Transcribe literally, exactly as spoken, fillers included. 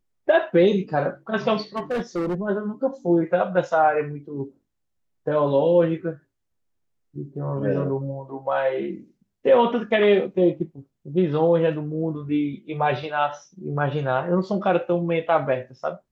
Depende, cara. Por causa que é os professores, mas eu nunca fui, tá? Dessa área muito teológica, e tem uma visão É, do mundo mais. Tem outras que querem ter, tipo, visões, né, do mundo, de imaginar, imaginar. Eu não sou um cara tão mente aberta, sabe?